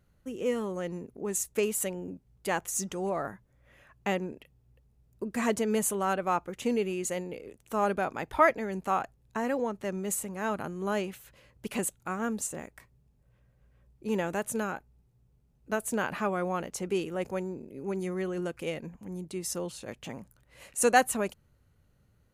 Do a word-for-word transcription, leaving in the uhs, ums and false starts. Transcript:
ill and was facing death's door and had to miss a lot of opportunities, and thought about my partner and thought, I don't want them missing out on life because I'm sick. You know, that's not that's not how I want it to be. Like when when you really look in, when you do soul searching. So that's how I